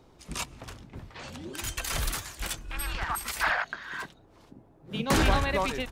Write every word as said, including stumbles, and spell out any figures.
तीनों तीनों मेरे पीछे